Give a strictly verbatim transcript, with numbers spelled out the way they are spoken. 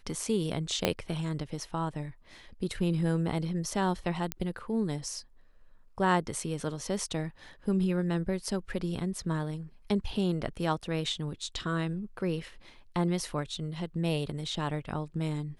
to see and shake the hand of his father, between whom and himself there had been a coolness. Glad to see his little sister, whom he remembered so pretty and smiling, and pained at the alteration which time, grief, and misfortune had made in the shattered old man.